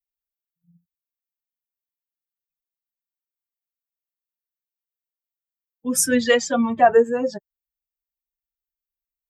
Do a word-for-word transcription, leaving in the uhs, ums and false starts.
O S U S deixa muito a desejar.